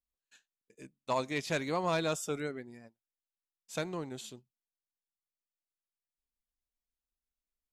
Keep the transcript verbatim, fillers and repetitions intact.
E, dalga geçer gibi ama hala sarıyor beni yani. Sen ne oynuyorsun?